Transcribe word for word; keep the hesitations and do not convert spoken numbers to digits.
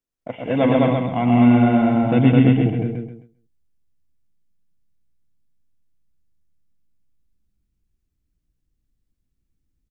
أسئلة مثلا عن تاريخ الفضول.